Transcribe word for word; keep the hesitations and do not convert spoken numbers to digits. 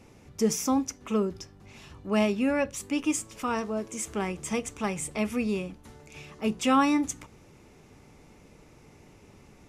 de Saint-Cloud, where Europe's biggest firework display takes place every year. A giant